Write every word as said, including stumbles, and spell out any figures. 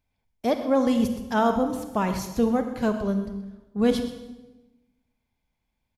It released albums by Stewart Copeland, which